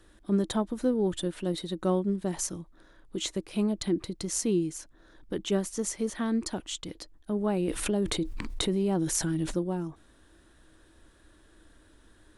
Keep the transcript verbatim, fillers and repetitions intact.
On the top of the water floated a golden vessel, which the king attempted to seize, but just as his hand touched it, away it floated to the other side of the well.